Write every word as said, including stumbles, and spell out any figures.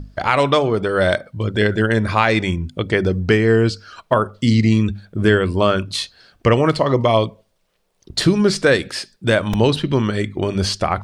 I don't know where they're at, but they're they're in hiding. Okay, the Bears are eating their lunch. But I want to talk about two mistakes that most people make when the stock